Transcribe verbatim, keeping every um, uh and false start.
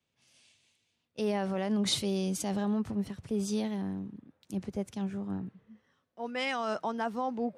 Et euh, voilà, donc je fais ça vraiment pour me faire plaisir euh, et peut-être qu'un jour... Euh... On met euh, en avant beaucoup